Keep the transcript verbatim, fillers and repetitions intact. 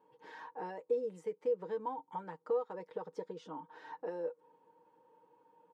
euh, et ils étaient vraiment en accord avec leurs dirigeants. Euh,